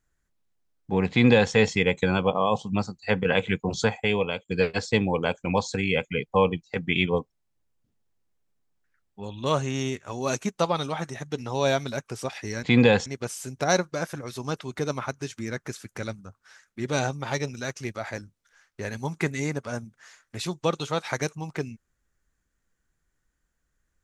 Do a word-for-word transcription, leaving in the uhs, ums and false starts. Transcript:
بروتين ده اساسي، لكن انا بقى اقصد مثلا تحب الاكل يكون صحي ولا اكل دسم ولا اكل مصري اكل ايطالي، بتحب ايه برضه؟ والله هو اكيد طبعا الواحد يحب ان هو يعمل اكل صحي يعني. البروتين ده أساسي. بس انت عارف بقى في العزومات وكده ما حدش بيركز في الكلام ده. بيبقى اهم حاجة ان الاكل يبقى حلو. يعني ممكن ايه نبقى ن- نشوف برضو شوية حاجات ممكن